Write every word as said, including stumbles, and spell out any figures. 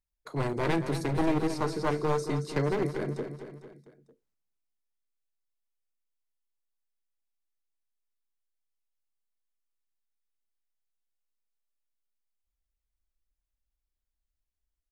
Comentar en tus tiempos libres haces algo así chévere, diferente.